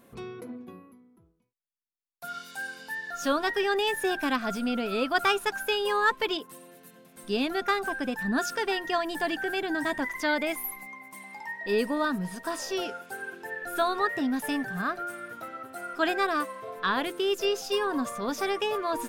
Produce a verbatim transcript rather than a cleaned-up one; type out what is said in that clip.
小学よねん生から始める英語対策専用アプリ。ゲーム感覚で楽しく勉強に取り組めるのが特徴です。英語は難しい、そう思っていませんか？これなら アールピージー 仕様のソーシャルゲームを進